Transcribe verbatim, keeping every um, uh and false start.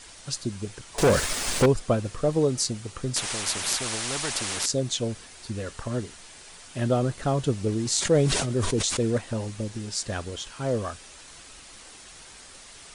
trusted with the court, both by the prevalence of the principles of civil liberty essential to their party, and on account of the restraint under which they were held by the established hierarchy.